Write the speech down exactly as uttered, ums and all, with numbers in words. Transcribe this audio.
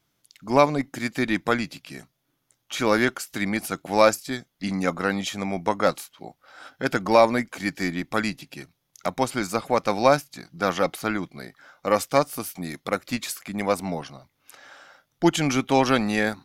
Главный критерий политики. Человек стремится к власти и неограниченному богатству. Это главный критерий политики. А после захвата власти, даже абсолютной, расстаться с ней практически невозможно. Путин же тоже не